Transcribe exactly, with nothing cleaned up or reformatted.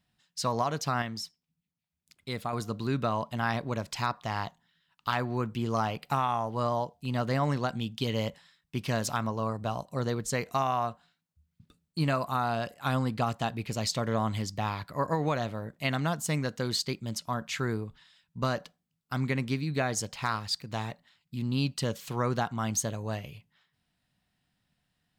So a lot of times, if I was the blue belt and I would have tapped that, I would be like, oh, well, you know, they only let me get it because I'm a lower belt. Or they would say, oh, you know, uh, I only got that because I started on his back or, or whatever. And I'm not saying that those statements aren't true, but I'm going to give you guys a task that you need to throw that mindset away.